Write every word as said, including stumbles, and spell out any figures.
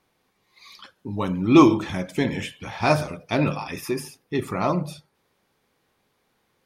When Luke had finished the hazard analysis, he frowned.